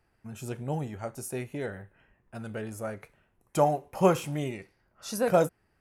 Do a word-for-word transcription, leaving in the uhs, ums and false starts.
And she's like, no, you have to stay here. And then Betty's like, don't push me. She's like, because